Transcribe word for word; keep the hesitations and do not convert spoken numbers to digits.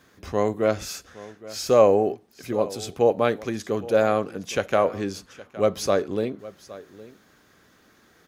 progress. progress. So, if you want to support Mike, please go down and check out his website link.